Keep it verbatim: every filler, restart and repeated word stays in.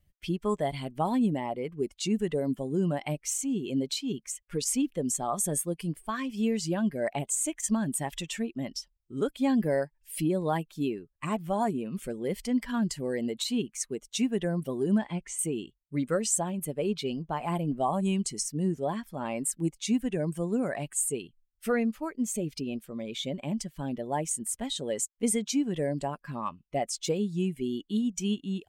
People that had volume added with Juvederm Voluma X C in the cheeks perceived themselves as looking five years younger at six months after treatment. Look younger, feel like you. Add volume for lift and contour in the cheeks with Juvederm Voluma X C. Reverse signs of aging by adding volume to smooth laugh lines with Juvederm Volure X C. For important safety information and to find a licensed specialist, visit Juvederm dot com. That's J U V E D E